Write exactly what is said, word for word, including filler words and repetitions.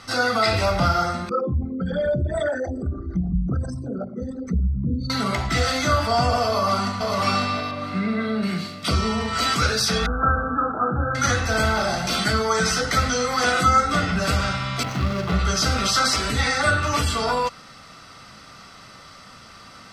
Se va llamándome, muéstrame el camino que yo voy. Mm, tú, tú eres el mundo cuando me traes. Me voy acercando y voy armando el plan. Solo con pensarnos acelera el pulso.